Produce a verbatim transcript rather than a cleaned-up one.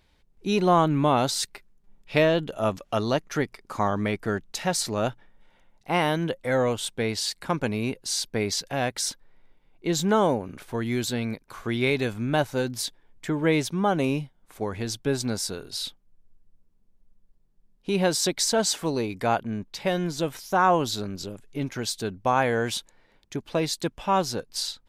Elon Musk, head of electric car maker Tesla and aerospace company SpaceX, is known for using creative methods to raise money for his businesses. He has successfully gotten tens of thousands of interested buyers to place deposits